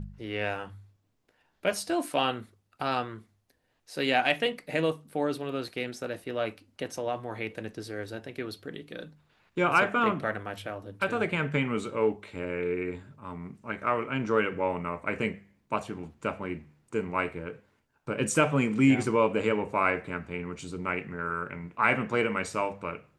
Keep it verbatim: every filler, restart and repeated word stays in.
Yeah, but still fun. Um, so yeah, I think Halo four is one of those games that I feel like gets a lot more hate than it deserves. I think it was pretty good. Yeah, It's a I big found part of my childhood I thought the too. campaign was okay. Um, like I, I enjoyed it well enough. I think lots of people definitely didn't like it, but it's definitely Yeah. leagues above the Halo five campaign, which is a nightmare. And I haven't played it myself, but